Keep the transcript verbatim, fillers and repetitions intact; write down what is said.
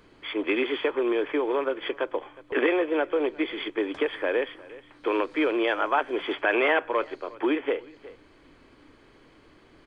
Οι συντηρήσεις έχουν μειωθεί ογδόντα τοις εκατό. Δεν είναι δυνατόν επίσης οι παιδικές χαρές, των οποίων η αναβάθμιση στα νέα πρότυπα που ήρθε